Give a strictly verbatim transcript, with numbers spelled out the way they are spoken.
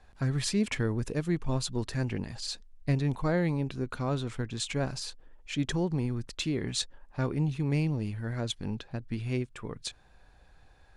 I received her with every possible tenderness, and inquiring into the cause of her distress, she told me with tears how inhumanly her husband had behaved towards her.